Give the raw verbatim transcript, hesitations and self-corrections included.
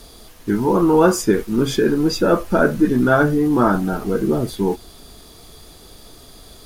Yvonne Uwase, umusheri mushya wa Padiri Nahimana bari basohokanye.